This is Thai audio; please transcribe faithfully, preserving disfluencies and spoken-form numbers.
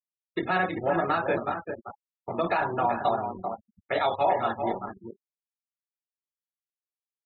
สิบห้านาทีเพราะมันมากเกินมากเกินผมต้องการนอนตอนไปเอาเขาออกมาที